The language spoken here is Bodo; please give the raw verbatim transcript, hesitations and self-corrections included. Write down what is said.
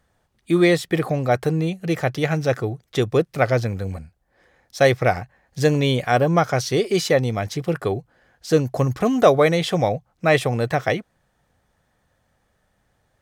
इउ एस बिरखं गाथोननि रैखाथि हान्जाखौ जोबोद रागा जोंदोंमोन, जायफ्रा जोंनि आरो माखासे एसियानि मानसिफोरखौ जों खुनफ्रोम दावबायनाय समाव नायसंनो थाखाय